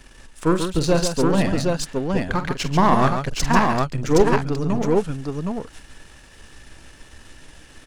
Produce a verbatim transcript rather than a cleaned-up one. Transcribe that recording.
first possessed the land, possessed the land. Kakachama attacked and drove him to the north. Drove him to the north.